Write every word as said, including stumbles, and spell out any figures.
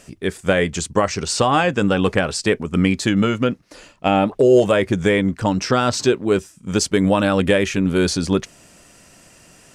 If they just brush it aside, then they look out of step with the Me Too movement. Um, or they could then contrast it with this being one allegation versus literally